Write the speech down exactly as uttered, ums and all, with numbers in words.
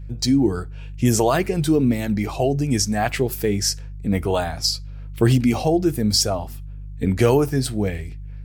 doer, he is like unto a man beholding his natural face in a glass. For he beholdeth himself, and goeth his way,